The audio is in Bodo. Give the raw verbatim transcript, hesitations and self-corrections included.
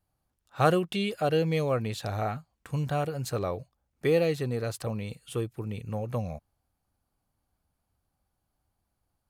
हाड़ौती आरो मेवाड़नि साहा धुंधार ओनसोलाव बे रायजोनि राजथावनि जयपुरनि न' दङ।